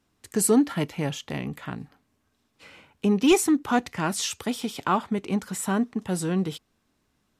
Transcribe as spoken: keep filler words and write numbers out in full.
Gesundheit herstellen kann. In diesem Podcast spreche ich auch mit interessanten Persönlichkeiten.